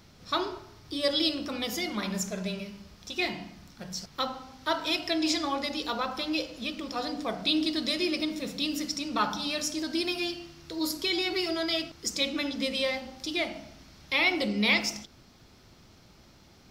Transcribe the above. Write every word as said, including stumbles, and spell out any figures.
हम yearly income में से माइनस कर देंगे, ठीक है। अच्छा, अब अब एक कंडीशन और दे दी। अब आप कहेंगे ये टू थाउजेंड फोर्टीन की तो दे दी, लेकिन फिफ्टीन सिक्सटीन बाकी ईयर्स की तो दी नहीं गई, तो उसके लिए भी उन्होंने एक स्टेटमेंट दे दिया है, ठीक है। And next